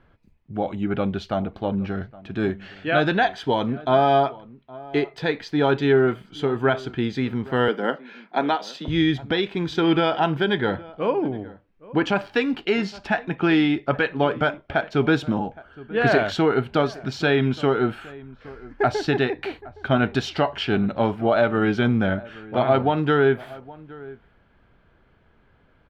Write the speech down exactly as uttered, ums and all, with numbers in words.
what you would understand a plunger to do. Yeah. Now the next one, uh, it takes the idea of sort of recipes even further, and that's to use baking soda and vinegar. Oh. Which I think is technically a bit like Pepto-Bismol, because yeah. it sort of does the same sort of acidic kind of destruction of whatever is in there. But I wonder if